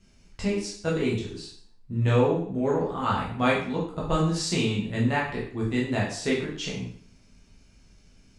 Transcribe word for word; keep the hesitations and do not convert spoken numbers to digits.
Tastes of ages, no mortal eye might look upon the scene enacted within that sacred chain.